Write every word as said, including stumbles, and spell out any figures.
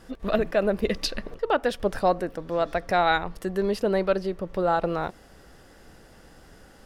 Walka na miecze. Chyba też Podchody to była taka, wtedy myślę, najbardziej popularna.